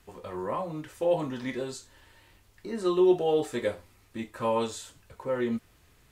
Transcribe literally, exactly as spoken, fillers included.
of around four hundred litres is a low ball figure, because aquarium